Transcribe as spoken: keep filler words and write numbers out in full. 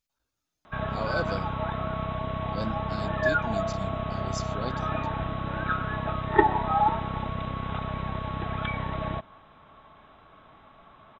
However, when I did meet him, I was frightened.